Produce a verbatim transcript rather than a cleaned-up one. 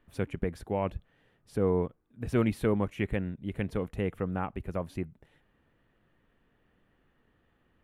such a big squad. So there's only so much you can you can sort of take from that, because obviously